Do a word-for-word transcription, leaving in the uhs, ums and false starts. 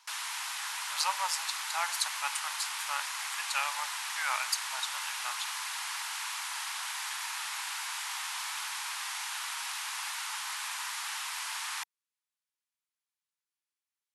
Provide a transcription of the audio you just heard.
Im Sommer sind die Tagestemperaturen tiefer, im Winter häufig höher als im weiteren Inland.